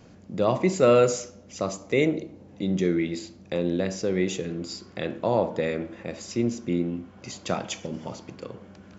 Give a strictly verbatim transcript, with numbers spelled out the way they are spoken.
The officers sustained injuries and lacerations and all of them have since been discharged from hospital.